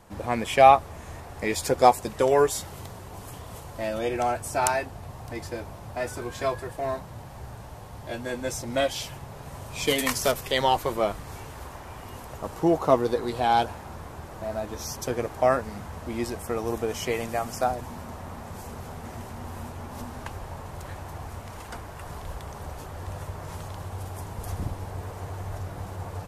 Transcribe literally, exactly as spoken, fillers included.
behind the shop. I just took off the doors and laid it on its side. Makes a nice little shelter for them. And then this mesh shading stuff came off of a, a pool cover that we had, and I just took it apart and we use it for a little bit of shading down the side.